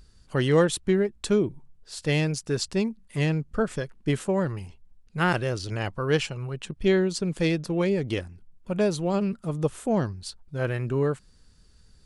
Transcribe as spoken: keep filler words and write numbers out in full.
For your spirit, too, stands distinct and perfect before me, not as an apparition which appears and fades away again, but as one of the forms that endure.